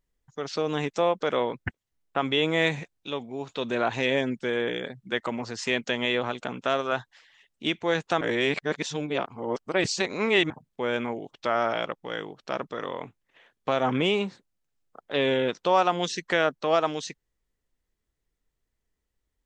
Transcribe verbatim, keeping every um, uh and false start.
personas y todo, pero también es los gustos de la gente, de cómo se sienten ellos al cantarla. Y pues también es que es un viaje. Otros dicen, "Mm, puede no gustar, puede gustar, pero para mí, eh, toda la música, toda la música